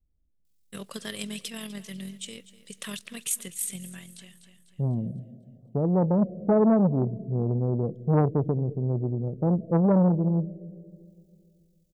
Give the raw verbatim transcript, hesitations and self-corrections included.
Ve o kadar emek vermeden önce bir tartmak istedi seni bence. Hmm. Valla ben çıkarmam diye düşünüyorum öyle. Üniversite sevmesinde birine. Ben evlenmedim.